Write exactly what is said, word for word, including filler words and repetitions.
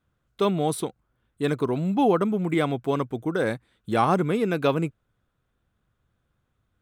சுத்த மோசம்! எனக்கு ரொம்ப உடம்பு முடியாம போனப்ப கூட யாருமே என்ன கவனிக்கல.